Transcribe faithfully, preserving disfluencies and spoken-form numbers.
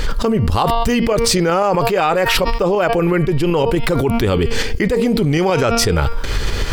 আমি ভাবতেই পারছি না আমাকে আর এক সপ্তাহ অ্যাপয়েন্টমেন্টের জন্য অপেক্ষা করতে হবে। এটা কিন্তু নেওয়া যাচ্ছে না।